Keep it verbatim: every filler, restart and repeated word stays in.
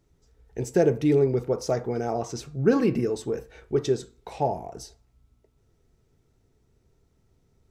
instead of dealing with what psychoanalysis really deals with, which is cause.